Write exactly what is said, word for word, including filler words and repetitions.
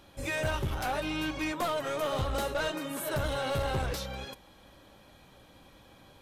جرح قلبي مرة ما بنساش.